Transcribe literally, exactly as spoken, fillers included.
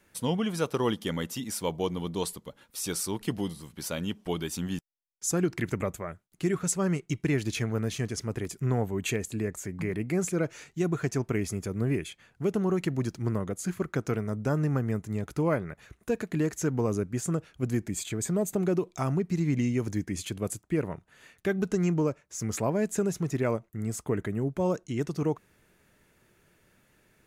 Снова были взяты ролики эм ай ти из свободного доступа. Все ссылки будут в описании под этим видео. Салют, крипто-братва! Кирюха с вами, и прежде чем вы начнете смотреть новую часть лекций Гэри Генслера, я бы хотел прояснить одну вещь. В этом уроке будет много цифр, которые на данный момент не актуальны, так как лекция была записана в две тысячи восемнадцатом году, а мы перевели ее в две тысячи двадцать первом. Как бы то ни было, смысловая ценность материала нисколько не упала, и этот урок...